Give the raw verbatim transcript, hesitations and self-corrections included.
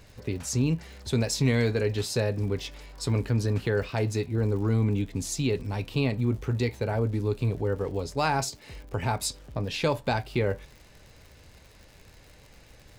they had seen. So in that scenario that I just said, in which someone comes in here, hides it, you're in the room and you can see it and I can't, you would predict that I would be looking at wherever it was last, perhaps on the shelf back here.